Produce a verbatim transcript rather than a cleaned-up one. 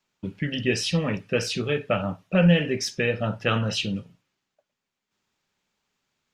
La publication est assurée par un panel d'experts internationaux.